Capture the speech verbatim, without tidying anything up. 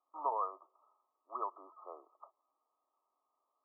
Lord, will be saved.